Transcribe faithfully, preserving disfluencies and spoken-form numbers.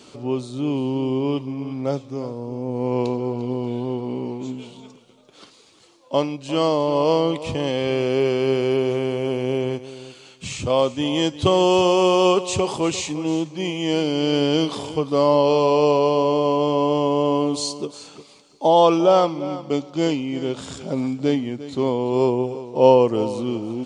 وضو نداشت. آنجا که شادی تو چو خوشنودی خداست، عالم به غیر خنده تو آرزو